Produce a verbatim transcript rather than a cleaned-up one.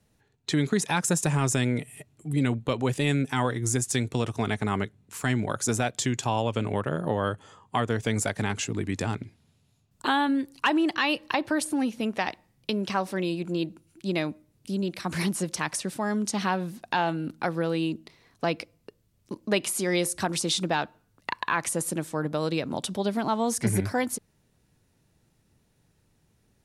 to increase access to housing, you know, but within our existing political and economic frameworks. Is that too tall of an order, or are there things that can actually be done? Um, I mean, I, I personally think that in California, you'd need, you know, you need comprehensive tax reform to have um, a really like like serious conversation about access and affordability at multiple different levels, because mm-hmm. the current